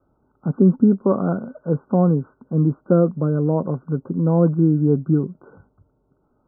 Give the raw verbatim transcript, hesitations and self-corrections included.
I think people are astonished and disturbed by a lot of the technology we have built.